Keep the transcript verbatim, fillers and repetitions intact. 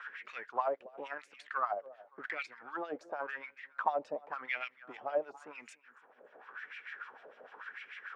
click like and subscribe. We've got some really exciting content coming up behind the scenes.